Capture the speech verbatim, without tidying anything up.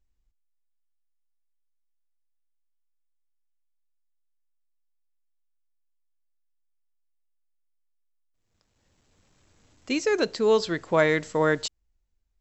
These are the tools required for